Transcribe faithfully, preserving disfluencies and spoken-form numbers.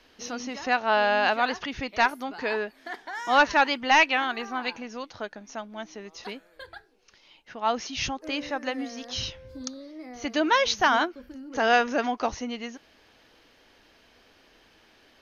censé faire euh, avoir l'esprit fêtard, donc euh, on va faire des blagues hein, les uns avec les autres, comme ça au moins ça va être fait. Il faudra aussi chanter, faire de la musique. C'est dommage ça, hein. Ça va, vous avez encore saigné des...